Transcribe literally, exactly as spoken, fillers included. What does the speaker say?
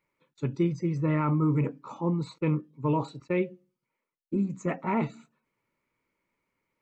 So D Ts, they are moving at constant velocity. E to F,